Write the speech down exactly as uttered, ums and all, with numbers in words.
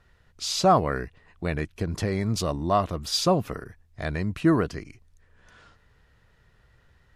sour when it contains a lot of sulfur and impurity.